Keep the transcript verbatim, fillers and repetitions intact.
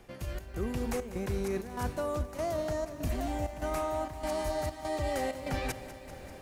तू मेरी रातों के अंधेरों में